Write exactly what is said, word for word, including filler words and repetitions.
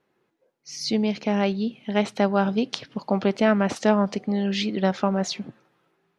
Sumer Karayi reste à Warwick pour compléter un master en technologie de l'information.